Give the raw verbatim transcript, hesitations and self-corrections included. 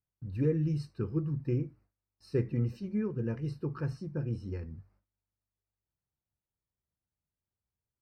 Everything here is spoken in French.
Duelliste redouté, c'est une figure de l'aristocratie parisienne.